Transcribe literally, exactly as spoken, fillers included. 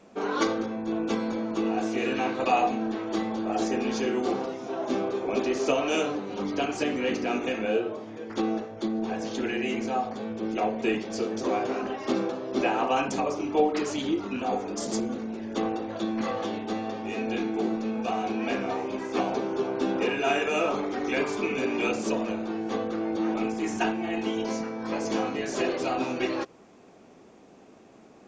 Passiert in einem Quaden, passiert nicht in Ruhe. Und die Sonne stand senkrecht am Himmel. Als ich über den Regen sah, glaubte ich zu träumen. Da waren tausend Boote, sie hielten auf uns zu. In den Booten waren Männer und Frauen. Ihre Leiber glänzten in der Sonne. Und sie sangen ein Lied, das kam mir seltsam mit.